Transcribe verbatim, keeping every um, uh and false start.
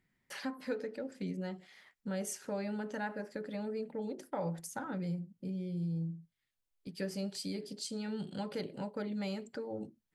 terapeuta que eu fiz, né? Mas foi uma terapeuta que eu criei um vínculo muito forte, sabe? E, e que eu sentia que tinha um, aquele- um acolhimento